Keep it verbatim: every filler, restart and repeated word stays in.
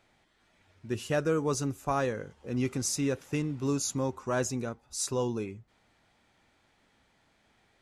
The header was on fire, and you can see a thin blue smoke rising up slowly.